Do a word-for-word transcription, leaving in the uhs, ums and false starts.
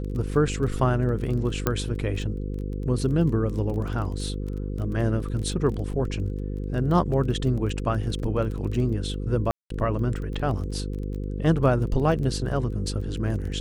the first refiner of English versification, was a member of the lower house, a man of considerable fortune, and not more distinguished by his poetical genius than by his parliamentary talents, and by the politeness and elegance of his manners.